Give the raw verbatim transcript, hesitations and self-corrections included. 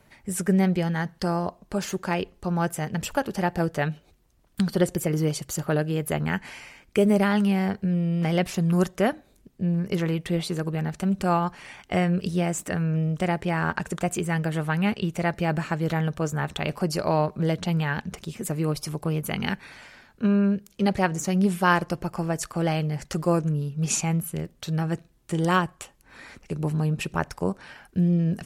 zgnębiona, to poszukaj pomocy, na przykład u terapeuty, który specjalizuje się w psychologii jedzenia. Generalnie m, najlepsze nurty, m, jeżeli czujesz się zagubiona w tym, to m, jest m, terapia akceptacji i zaangażowania i terapia behawioralno-poznawcza, jak chodzi o leczenia takich zawiłości wokół jedzenia. M, I naprawdę, słuchaj, nie warto pakować kolejnych tygodni, miesięcy, czy nawet lat, tak jak było w moim przypadku,